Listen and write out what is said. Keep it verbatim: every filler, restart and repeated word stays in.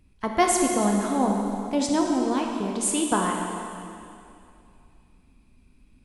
I best be going home. There's no more light here to see by.